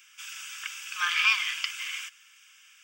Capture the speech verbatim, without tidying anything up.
My hand